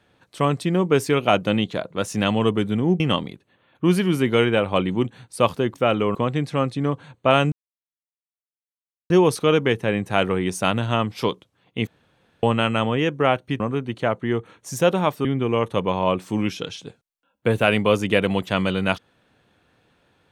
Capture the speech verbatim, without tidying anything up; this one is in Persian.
ترانتینو بسیار قدردانی کرد و سینما را بدون او مینامید. روزی روزگاری در هالیوود ساخته کوئنتین کوانتین ترانتینو برنده اسکار بهترین طراحی صحنه هم شد. این هنرنمایی براد پیت و دیکاپریو سیصد و هفتاد میلیون دلار تا به حال فروش داشته. بهترین بازیگر مکمل نقش